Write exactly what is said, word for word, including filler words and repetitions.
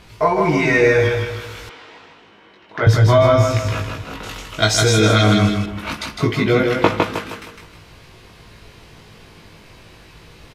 Oh yeah. Quest bars. That's the um, cookie dough.